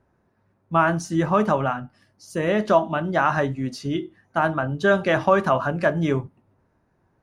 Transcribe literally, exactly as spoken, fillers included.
萬事開頭難，寫作文也係如此，但文章嘅開頭很緊要